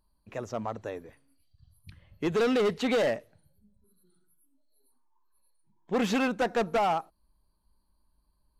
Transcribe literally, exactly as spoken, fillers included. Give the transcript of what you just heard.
ಕೆಲಸ ಮಾಡ್ತಾ ಇದೆ. ಇದರಲ್ಲಿ ಹೆಚ್ಚಿಗೆ ಪುರುಷರಿರ್ತಕ್ಕಂಥ